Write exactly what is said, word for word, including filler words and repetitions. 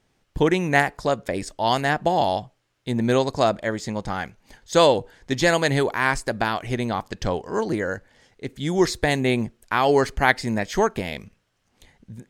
putting that club face on that ball in the middle of the club every single time. So the gentleman who asked about hitting off the toe earlier, if you were spending hours practicing that short game,